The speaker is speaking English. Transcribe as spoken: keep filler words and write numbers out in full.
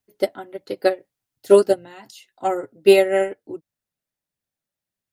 If The Undertaker threw the match, or bearer would